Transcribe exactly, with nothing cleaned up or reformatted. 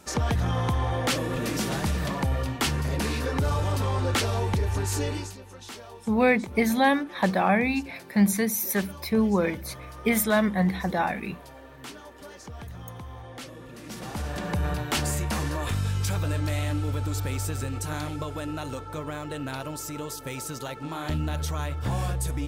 It's like home, no place like home. And even though I'm on the go, different cities, different shows. The word Islam Hadari consists of two words, Islam and Hadari. See, I'm a traveling man moving through spaces and time, but when I look around and I don't see those faces like mine, I try hard to be